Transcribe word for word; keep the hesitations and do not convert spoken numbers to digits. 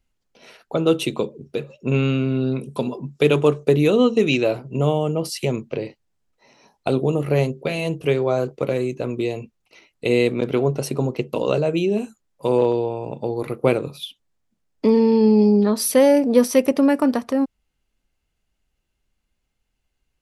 Cuando chico, pe- mm, como, pero por periodos de vida, no, no siempre. Algunos reencuentros igual por ahí también. Eh, me pregunta así como que toda la vida o, o recuerdos. Mm, no sé, yo sé que tú me contaste